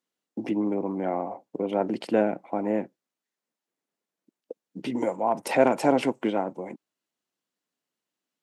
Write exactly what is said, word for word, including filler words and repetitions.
Bilmiyorum ya. Özellikle, hani bilmiyorum abi. Terra Terra çok güzel bir oyun.